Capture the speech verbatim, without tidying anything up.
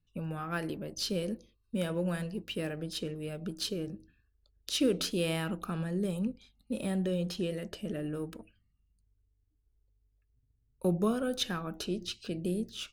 i mwaka alip acel mia abongwen ki pyera abicel wiye abicel ci otyero ka maleng ni en dong tye latelo lobo. Obote ochako tic ki dic